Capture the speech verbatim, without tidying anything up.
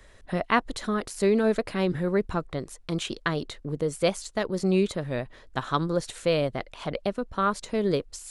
Her appetite soon overcame her repugnance, and she ate, with a zest that was new to her, the humblest fare that had ever passed her lips.